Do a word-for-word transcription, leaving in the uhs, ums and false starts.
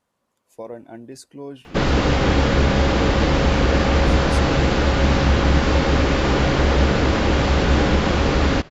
For an undisclosed reason, the organization was dissolved.